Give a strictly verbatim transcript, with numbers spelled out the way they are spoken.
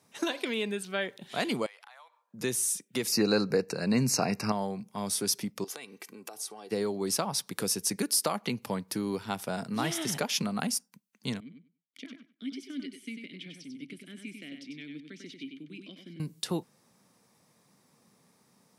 Look at me in this boat. Anyway, I hope this gives you a little bit an insight how, how Swiss people think. And that's why they always ask, because it's a good starting point to have a nice yeah. discussion, a nice, you know. Sure. I just found it super interesting because, as you said, you know, with British people, we often talk